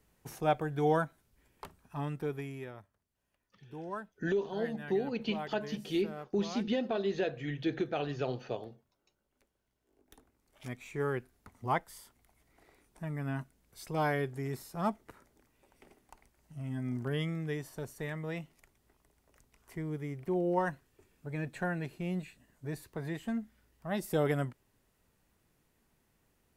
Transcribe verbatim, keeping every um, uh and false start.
flapper door onto the uh, door. Le rampeau était pratiqué this, uh, aussi bien par les adultes que par les enfants. Make sure it locks. I'm gonna slide this up and bring this assembly to the door. We're gonna turn the hinge this position. All right, so we're gonna